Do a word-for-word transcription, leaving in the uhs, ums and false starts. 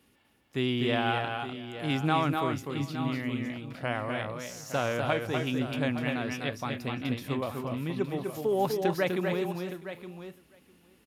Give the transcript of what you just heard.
The, uh, the uh, he's known, he's known for his engineering, engineering prowess, so, so hopefully, hopefully he can turn Renault's F one team into a formidable force to reckon with.